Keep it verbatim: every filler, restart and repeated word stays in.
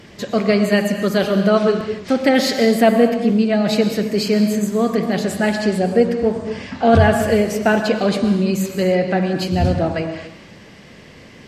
Organizacji pozarządowych. To też zabytki milion osiemset tysięcy złotych na szesnaście zabytków oraz wsparcie ośmiu miejsc pamięci narodowej.